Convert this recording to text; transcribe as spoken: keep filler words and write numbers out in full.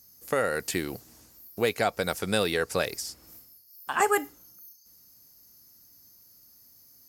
prefer to wake up in a familiar place. I would